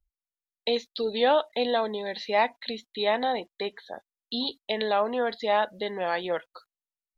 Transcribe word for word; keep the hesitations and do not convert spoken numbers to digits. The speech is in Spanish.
Estudió en la Universidad Cristiana de Texas y en la Universidad de Nueva York.